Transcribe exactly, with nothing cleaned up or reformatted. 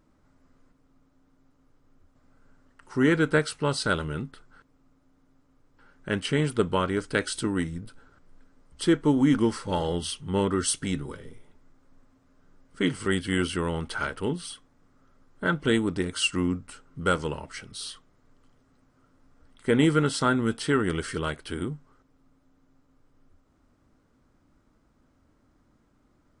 Create a text plus element and change the body of text to read Chippewigo Falls Motor Speedway. Feel free to use your own titles and play with the extrude bevel options. You can even assign material if you like to.